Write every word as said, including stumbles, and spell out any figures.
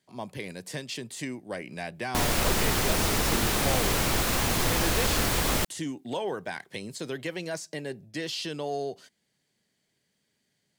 I'm paying attention to, writing that down. Okay, let's continue forward. In addition to lower back pain, so they're giving us an additional